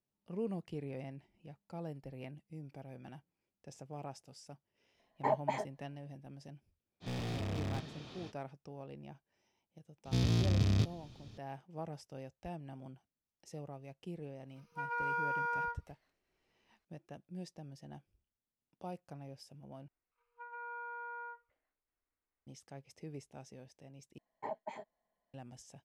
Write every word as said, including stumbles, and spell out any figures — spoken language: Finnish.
runokirjojen ja kalenterien ympäröimänä tässä varastossa. Ja mä hommasin tänne yhden tämmöisen ylimääräisen puutarhatuolin. Ja, ja tota, vielä kauan kun tää varasto ei ole täynnä mun seuraavia kirjoja, niin mä ajattelin hyödyntää tätä että myös tämmöisenä paikkana, jossa mä voin niistä kaikista hyvistä asioista ja niistä elämässä